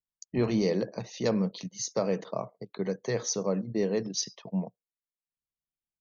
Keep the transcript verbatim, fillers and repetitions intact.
Uriel affirme qu'il disparaîtra et que la Terre sera libérée de ses tourments.